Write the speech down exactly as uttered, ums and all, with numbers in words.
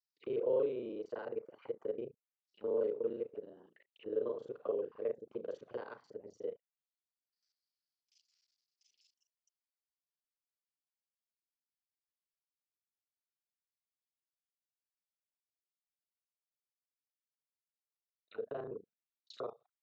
إيه آي يساعدِك في الحتّة دي، إن هو يقول لِك ال اللي ناقصِك أو الحاجات اللي تبقى شكلها أحسن إزاي. أنا فاهمِك، صح.